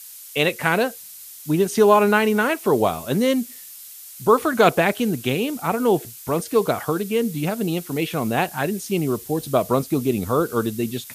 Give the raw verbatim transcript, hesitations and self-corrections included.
And it kind of, we didn't see a lot of ninety-nine for a while. And then Burford got back in the game. I don't know if Brunskill got hurt again. Do you have any information on that? I didn't see any reports about Brunskill getting hurt, or did they just